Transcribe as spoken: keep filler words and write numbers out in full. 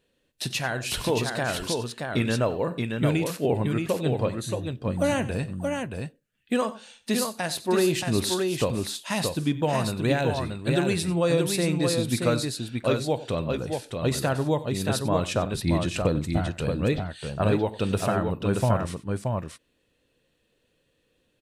to charge those, to charge cars, those cars in an hour. In an you hour, need four hundred plug-in points. Plug points. Where are they? Where are they? You know, this, you know, aspirational, this aspirational stuff has stuff to be born in reality. Born in reality. And the reason why and I'm saying this is because, this is because I've worked on my I've life. On I started working I started in a small shop at the age of twelve, the age of twelve, right? And I worked on the farm with my father. My father.